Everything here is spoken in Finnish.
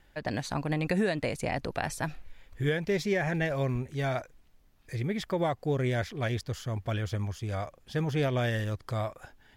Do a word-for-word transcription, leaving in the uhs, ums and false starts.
Käytännössä onko ne niin kuin hyönteisiä etupäässä? Hyönteisiähän ne on, ja esimerkiksi kovakuoriaislajistossa on paljon semmoisia semmoisia lajeja, jotka